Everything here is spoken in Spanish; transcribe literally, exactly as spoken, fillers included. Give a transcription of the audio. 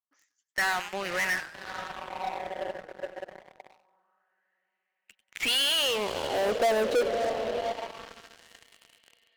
Estaba muy buena. Sí, esta noche